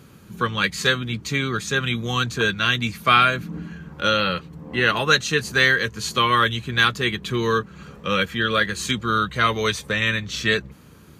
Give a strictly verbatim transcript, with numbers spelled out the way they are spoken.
from like seventy-two or seventy-one to ninety-five. Uh, yeah, all that shit's there at the Star, and you can now take a tour uh, if you're like a super Cowboys fan and shit.